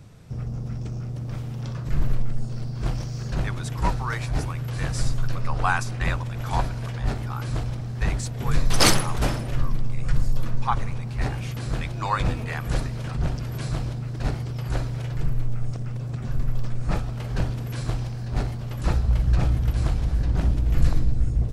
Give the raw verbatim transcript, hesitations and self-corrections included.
It was corporations like this that put the last nail in the coffin for mankind. They exploited technology for their own gains, pocketing the cash and ignoring the damage they've done.